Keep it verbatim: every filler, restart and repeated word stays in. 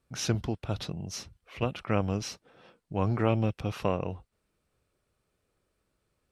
Simple patterns, flat grammars, one grammar per file.